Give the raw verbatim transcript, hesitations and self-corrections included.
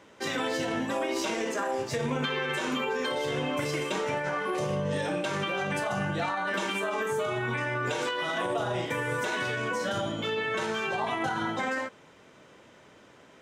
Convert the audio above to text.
只有钱能为现在，什么路怎么只有什么现在看？人不要唱，要得走走，有海白又在寻常。